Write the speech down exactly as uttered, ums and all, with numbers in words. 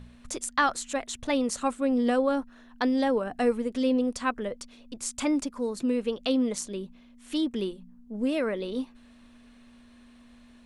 its outstretched planes hovering lower and lower over the gleaming tablet, its tentacles moving aimlessly, feebly, wearily.